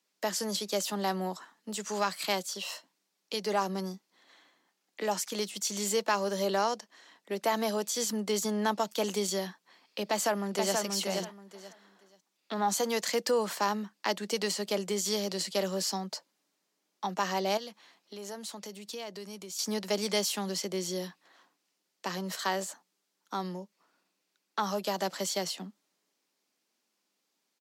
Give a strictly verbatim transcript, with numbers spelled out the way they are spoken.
personnification de l'amour, du pouvoir créatif et de l'harmonie. Lorsqu'il est utilisé par Audre Lorde, le terme érotisme désigne n'importe quel désir, et pas seulement le désir sexuel. On enseigne très tôt aux femmes à douter de ce qu'elles désirent et de ce qu'elles ressentent. En parallèle, les hommes sont éduqués à donner des signaux de validation de ces désirs, par une phrase, un mot, un regard d'appréciation.